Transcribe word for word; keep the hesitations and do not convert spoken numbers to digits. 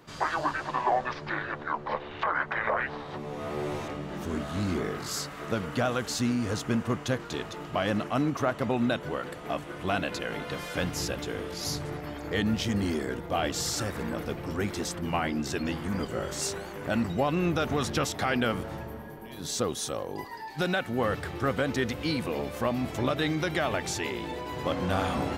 Were you ready for the longest day of your pathetic life? For years, the galaxy has been protected by an uncrackable network of planetary defense centers. Engineered by seven of the greatest minds in the universe, and one that was just kind of so-so. The network prevented evil from flooding the galaxy. But now,